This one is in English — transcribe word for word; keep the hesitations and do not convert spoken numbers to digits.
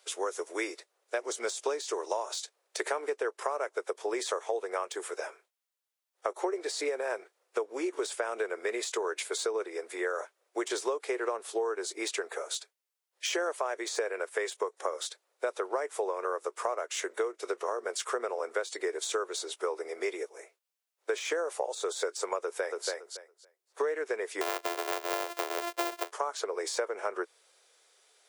worth of weed that was misplaced or lost, to come get their product that the police are holding onto for them. According to C N N, the weed was found in a mini-storage facility in Viera, which is located on Florida's eastern coast. Sheriff Ivey said in a Facebook post that the rightful owner of the product should go to the department's Criminal Investigative Services building immediately. The sheriff also said some other things. Greater than if you... Approximately seven hundred...